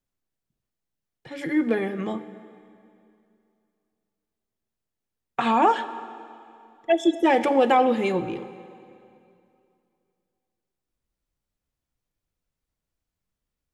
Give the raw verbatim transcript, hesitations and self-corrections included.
他是日本人吗？啊，他是在中国大陆很有名。